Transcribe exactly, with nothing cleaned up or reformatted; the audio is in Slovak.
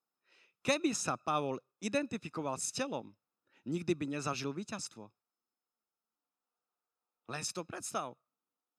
Keby sa Pavol identifikoval s telom, nikdy by nezažil víťazstvo. Len si to predstav.